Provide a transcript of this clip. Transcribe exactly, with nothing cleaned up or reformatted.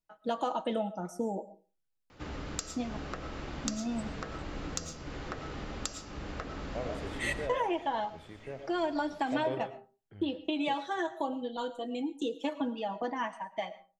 แล้วก็เอาไปลงต่อสู้เนี่ยค่ะอืม Oh, bah, c'est ใช่ super. ค่ะ C'est super. ก็เราสา Ça me มารถแบบ donne. จีบทีเดียวห้าคนหรือเราจะเน้นจีบแค่คนเดียวก็ได้ค่ะ แต่